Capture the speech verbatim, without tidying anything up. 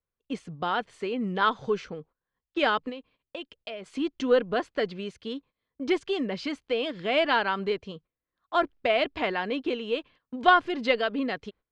اس بات سے ناخوش ہوں کہ آپ نے ایک ایسی ٹور بس تجویز کی جس کی نشستیں غیر آرام دہ تھیں اور پیر پھیلانے کے لیے وافر جگہ بھی نہ تھی۔